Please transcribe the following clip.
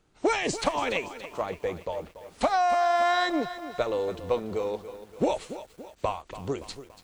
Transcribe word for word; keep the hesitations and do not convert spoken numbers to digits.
Where's Tiny? cried Big Bob. Fang! bellowed Bungo. Woof! barked Brute.